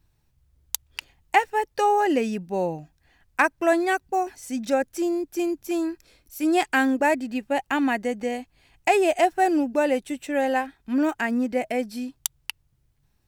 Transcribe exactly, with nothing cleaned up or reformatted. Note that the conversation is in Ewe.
Eƒe towo le yibɔ. Akplɔ nyakpɔ si dzɔ tiŋtiŋtiŋ si nye aŋgbaɖiɖi ƒe amadede eye eƒe nugbɔ le tsutsrɔe la mlɔ anyi ɖe edzi.